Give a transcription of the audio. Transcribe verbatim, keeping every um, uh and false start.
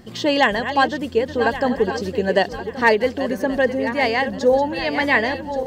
ാണ് പദ്ധതിക്ക് തുടക്കം കുറിച്ചിരിക്കുന്നത്. Hydel tourism പ്രതിനിധിയായ Jomy M N ആണ്